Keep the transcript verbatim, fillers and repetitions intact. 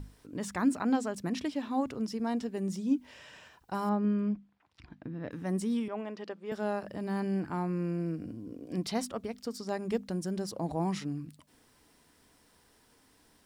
ist ganz anders als menschliche Haut. Und sie meinte, wenn sie, ähm, wenn sie jungen TätowiererInnen ähm, ein Testobjekt sozusagen gibt, dann sind es Orangen.